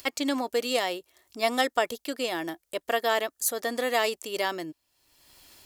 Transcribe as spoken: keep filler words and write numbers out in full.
എല്ലാറ്റിനുമുപരിയായി ഞങ്ങൾ പഠിക്കുകയാണ് എപ്രകാരം സ്വതന്ത്രരായിത്തീരാമെന്ന്.